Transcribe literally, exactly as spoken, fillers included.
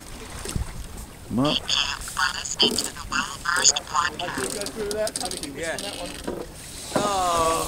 Well. Listening to the well-versed podcast. I did go through that. How did you miss yeah. on that one? Oh.